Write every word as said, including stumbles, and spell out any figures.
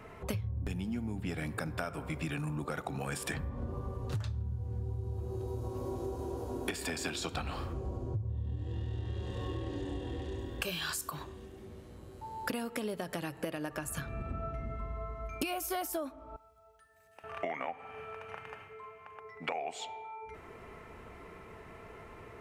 De niño me hubiera encantado vivir en un lugar como este. Este es el sótano. ¡Qué asco! Creo que le da carácter a la casa. ¿Qué es eso? Uno. Dos.